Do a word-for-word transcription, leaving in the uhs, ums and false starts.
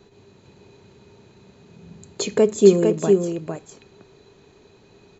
чикатило ебать